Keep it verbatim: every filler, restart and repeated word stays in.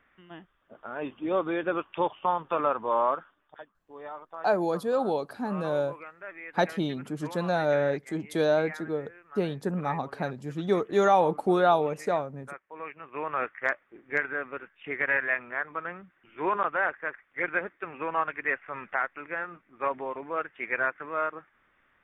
哎，要不这不to'qsontalar bor。哎，我觉得我看的还挺，就是真的，就觉得这个电影真的蛮好看的，就是又又让我哭又让我笑的那种。zona gerda bir chegaralangan buning zonada gerda hech kim zonani ta'tilgan zaboru bor, chegarasi bor.